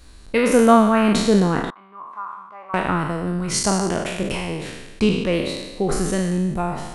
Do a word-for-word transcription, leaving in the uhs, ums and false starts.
It was a long way into the night, and not far from daylight either, when we stumbled up to the cave. Dead beat, horses and men both.